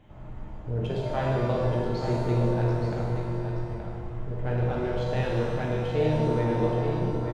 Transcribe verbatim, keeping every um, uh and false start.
We're just trying to look and to see things as they are. We're trying to understand, we're trying to change the way we look at